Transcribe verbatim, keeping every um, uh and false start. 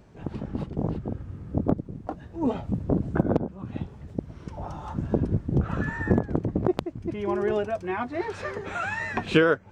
Okay. Do you want to reel it up now, James? Sure.